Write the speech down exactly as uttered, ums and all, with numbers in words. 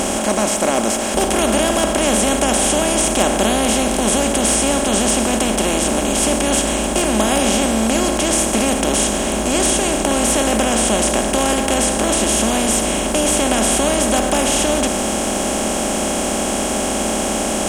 cadastradas. O programa apresenta ações que abrangem os oitocentos e cinquenta e três municípios e mais de mil distritos. Isso inclui celebrações católicas, procissões, encenações da Paixão de